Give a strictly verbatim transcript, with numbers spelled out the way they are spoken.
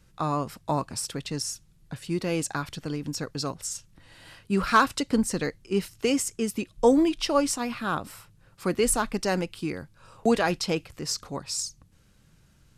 of August, which is a few days after the Leaving Cert results, you have to consider, if this is the only choice I have for this academic year, would I take this course?